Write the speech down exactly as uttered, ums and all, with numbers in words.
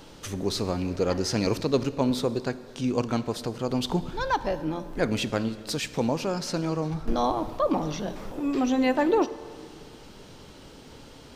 w głosowaniu do Rady Seniorów. To dobry pomysł, aby taki organ powstał w Radomsku? No na pewno. Jak myśli pani, coś pomoże seniorom? No pomoże. Może nie tak dużo.